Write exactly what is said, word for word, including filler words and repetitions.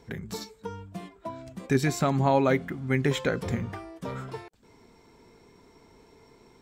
prints. This is somehow like vintage type thing.